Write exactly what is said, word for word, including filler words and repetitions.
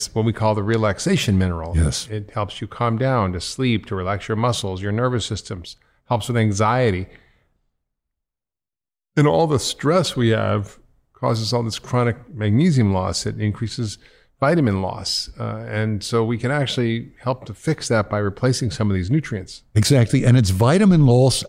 what we call the relaxation mineral. Yes. It helps you calm down, to sleep, to relax your muscles, your nervous systems, helps with anxiety. And all the stress we have causes all this chronic magnesium loss. It increases vitamin loss. Uh, and so we can actually help to fix that by replacing some of these nutrients. Exactly. And it's vitamin loss